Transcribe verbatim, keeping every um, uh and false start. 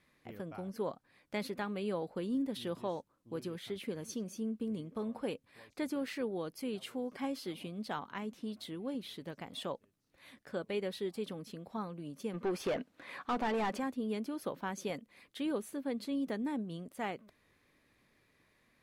一份工作，但是当没有回音的时候，我就失去了信心，濒临崩溃。这就是我最初开始寻找 I T 职位时的感受。可悲的是，这种情况屡见不鲜。澳大利亚家庭研究所发现，只有四分之一的难民在